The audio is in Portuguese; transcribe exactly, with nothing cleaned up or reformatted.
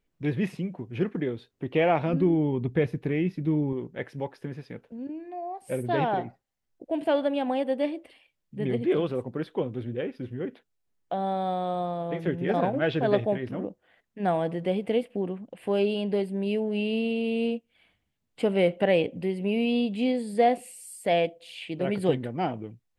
dois mil e cinco, juro por Deus. Porque era a RAM do, do P S três e do Xbox trezentos e sessenta. Nossa! Era D D R três. O computador da minha mãe é D D R três. D D R três. Meu Deus, ela comprou isso quando? dois mil e dez? dois mil e oito? Uh, Tem certeza? Não, não é G D D R três, comprou... não? Não, é D D R três puro. Foi em dois mil e... Deixa eu ver, peraí. dois mil e dezessete, Será dois mil e dezoito. Que eu tô enganado?